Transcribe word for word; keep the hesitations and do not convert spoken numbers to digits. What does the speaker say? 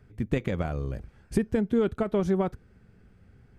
tekevälle. Sitten työt katosivat